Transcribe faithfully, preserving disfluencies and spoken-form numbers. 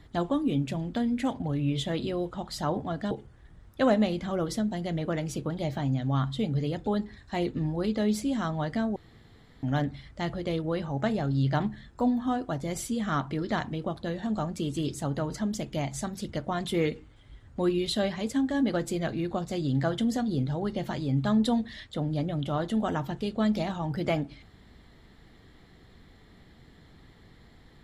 劉光源仲敦促梅儒瑞要恪守外交。一位未透露身份嘅美國領事館嘅發言人話，雖然佢哋一般係唔會對私下外交評論，但係佢哋會毫不猶豫咁公開或者私下表達美國對香港自治受到侵蝕嘅深切嘅關注。梅儒瑞喺參加美國戰略與國際研究中心研討會嘅發言當中，仲引用咗中國立法機關嘅一項決定。